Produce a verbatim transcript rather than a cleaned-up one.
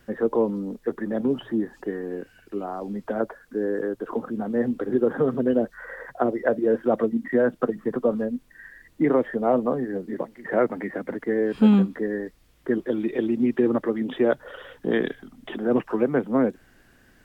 això com el primer anunci que la unitat de desconfinament, per dir-ho d'alguna manera, havia de ser la província, es pareixia totalment irracional, no? I, i van queixar, van queixar perquè mm. pensem que, que el límit d'una província eh, genera uns problemes, no?